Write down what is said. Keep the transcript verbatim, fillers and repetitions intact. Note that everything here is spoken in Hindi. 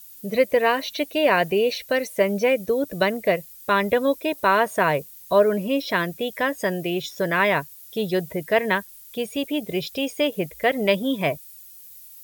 धृतराष्ट्र के आदेश पर संजय दूत बनकर पांडवों के पास आए और उन्हें शांति का संदेश सुनाया कि युद्ध करना किसी भी दृष्टि से हितकर नहीं है।